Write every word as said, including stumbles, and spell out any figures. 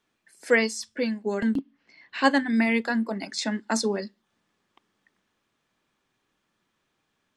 Fresh Spring Water Company had an American connection as well.